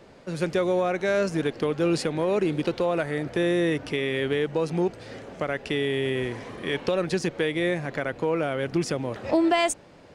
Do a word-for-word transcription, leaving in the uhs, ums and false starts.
Soy Santiago Vargas, director de Dulce Amor, y invito a toda la gente que ve Boss Move para que eh, toda la noche se pegue a Caracol a ver Dulce Amor. Un beso.